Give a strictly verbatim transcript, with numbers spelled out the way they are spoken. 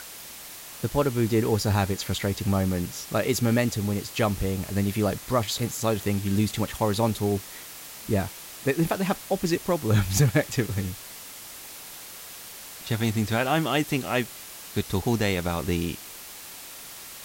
The Podoboo did also have its frustrating moments, like its momentum when it's jumping, and then if you like brush against the side of things, you lose too much horizontal. Yeah, in fact, they have opposite problems effectively. Do you have anything to add? I'm, I think I could talk all day about the